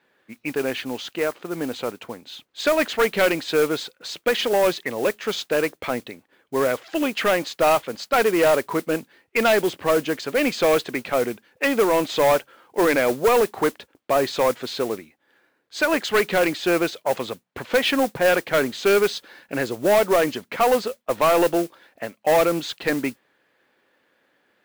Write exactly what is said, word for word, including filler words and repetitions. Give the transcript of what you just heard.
the international scout for the Minnesota Twins. Sellex Recoating Service specialise in electrostatic painting, where our fully trained staff and state-of-the-art equipment enables projects of any size to be coated either on-site or in our well-equipped Bayside facility. Sellex Recoating Service offers a professional powder coating service and has a wide range of colours available, and items can be